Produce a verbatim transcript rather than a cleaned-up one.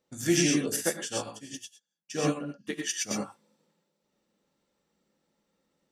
visual effects artist John Dykstra.